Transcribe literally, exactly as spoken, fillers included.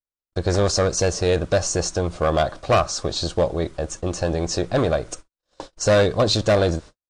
because also it says here the best system for a Mac Plus, which is what we, it's intending to emulate. So once you've downloaded